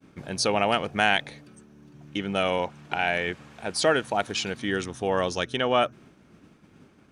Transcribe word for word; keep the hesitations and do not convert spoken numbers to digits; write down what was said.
And so when I went with Mac, even though I had started fly fishing a few years before, I was like, you know what?